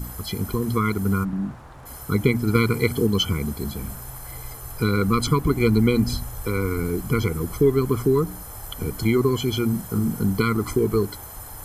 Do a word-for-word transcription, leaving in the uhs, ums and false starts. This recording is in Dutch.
Wat je in klantwaarde benadert. Maar ik denk dat wij daar echt onderscheidend in zijn. Uh, maatschappelijk rendement, uh, daar zijn ook voorbeelden voor. Uh, Triodos is een, een, een duidelijk voorbeeld